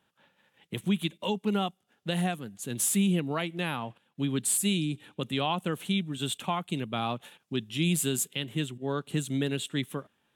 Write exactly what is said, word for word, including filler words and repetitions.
If we could open up the heavens and see him right now, we would see what the author of Hebrews is talking about with Jesus and his work, his ministry for